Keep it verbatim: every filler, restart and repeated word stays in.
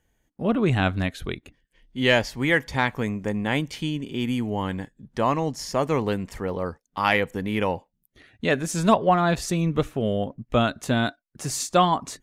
What do we have next week? Yes, we are tackling the nineteen eighty-one Donald Sutherland thriller, Eye of the Needle. Yeah, this is not one I've seen before, but uh, to start